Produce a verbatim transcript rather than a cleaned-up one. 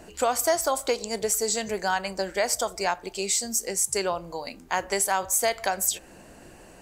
The process of taking a decision regarding the rest of the applications is still ongoing. At this outset, consider